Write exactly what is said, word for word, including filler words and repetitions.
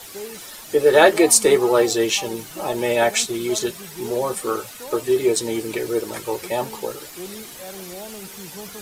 If it had good stabilization, I may actually use it more for, for videos and even get rid of my Go camcorder.